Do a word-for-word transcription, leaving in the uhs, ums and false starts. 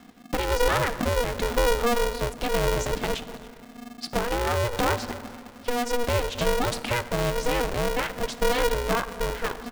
but he was not prepared to move holes with giving his attention. Squatting on the doorstep, he was engaged in most carefully examining that which the man had brought from the house.